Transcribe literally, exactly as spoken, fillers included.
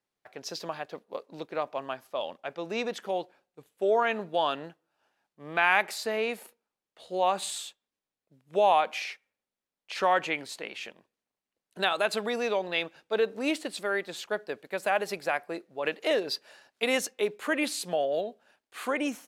system. I had to look it up on my phone. I believe it's called the four in one MagSafe Plus Watch Charging Station. Now, that's a really long name, but at least it's very descriptive because that is exactly what it is. It is a pretty small, pretty